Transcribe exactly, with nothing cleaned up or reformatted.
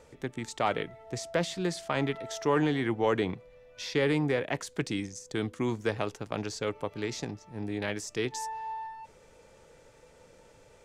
that we've started, the specialists find it extraordinarily rewarding sharing their expertise to improve the health of underserved populations in the United States.